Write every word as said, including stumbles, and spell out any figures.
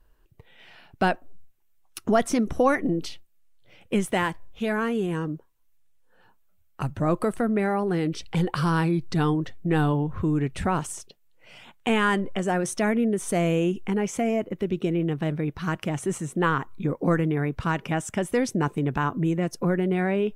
But what's important is that here I am, a broker for Merrill Lynch, and I don't know who to trust. And as I was starting to say, and I say it at the beginning of every podcast, this is not your ordinary podcast because there's nothing about me that's ordinary.